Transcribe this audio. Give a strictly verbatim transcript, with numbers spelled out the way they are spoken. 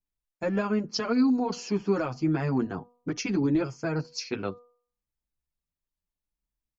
Ala i netta iwumi ur ssutureɣ timɛiwna, mačči d win iɣef ara tettekleḍ.